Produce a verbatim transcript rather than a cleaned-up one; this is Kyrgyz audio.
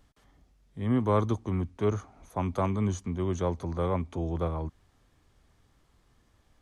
Эми бардык үмүттөр фонтандын үстүндөгү жалтылдаган тууда калды.